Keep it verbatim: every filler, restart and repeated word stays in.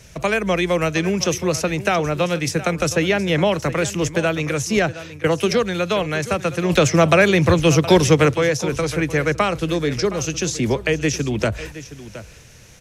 A Palermo arriva una denuncia sulla sanità. Una donna di settantasei anni è morta presso l'ospedale Ingrassia. Per otto giorni la donna è stata tenuta su una barella in pronto soccorso per poi essere trasferita in reparto, dove il giorno successivo è deceduta.